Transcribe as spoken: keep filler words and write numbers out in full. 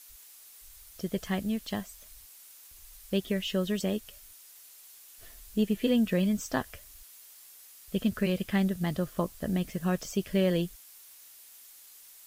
Do they tighten your chest? Make your shoulders ache? Leave you feeling drained and stuck? They can create a kind of mental fog that makes it hard to see clearly.